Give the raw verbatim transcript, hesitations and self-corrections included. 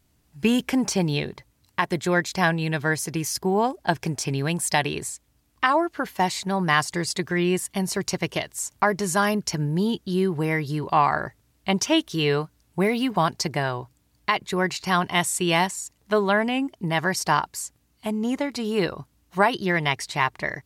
Be continued at the Georgetown University School of Continuing Studies. Our professional master's degrees and certificates are designed to meet you where you are and take you where you want to go. At Georgetown S C S, the learning never stops, and neither do you. Write your next chapter